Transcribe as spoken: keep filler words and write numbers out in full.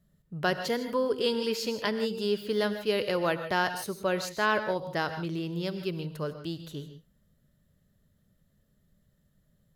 ꯕꯆꯆꯟꯕꯨ ꯏꯪ ꯂꯤꯁꯤꯡ ꯑꯅꯤꯒꯤ ꯐꯤꯜꯝꯐꯦꯌꯔ ꯑꯦꯋꯥꯔ꯭ꯗꯇ ꯁꯨꯄꯔꯁ꯭ꯇꯥꯔ ꯑꯣꯐ ꯗ ꯃꯤꯂꯦꯅꯤꯌꯝꯒꯤ ꯃꯤꯡꯊꯣꯜ ꯄꯤꯈꯤ꯫